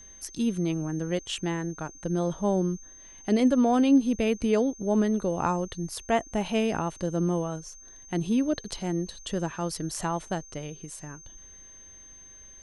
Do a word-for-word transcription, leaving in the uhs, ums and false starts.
It was evening when the rich man got the mill home, and in the morning he bade the old woman go out and spread the hay after the mowers, and he would attend to the house himself that day, he said.